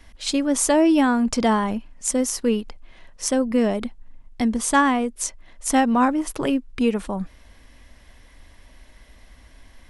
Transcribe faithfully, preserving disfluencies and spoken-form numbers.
She was so young to die, so sweet, so good, and besides, so marvelously beautiful.